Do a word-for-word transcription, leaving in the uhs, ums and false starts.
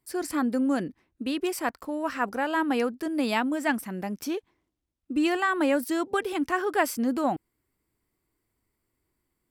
सोर सान्दोंमोन बे बेसादखौ हाबग्रा लामायाव दोननाया मोजां सानदांथि? बेयो लामायाव जोबोद हेंथा होगासिनो दं!